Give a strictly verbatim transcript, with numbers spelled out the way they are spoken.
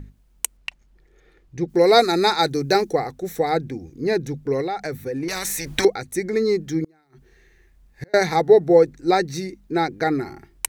Dukplɔla Nana Addo Dankwa Akufo-Addo nye dukplɔla evelia si to atiglinyi dunya he habɔbɔ la dzi na Ghana.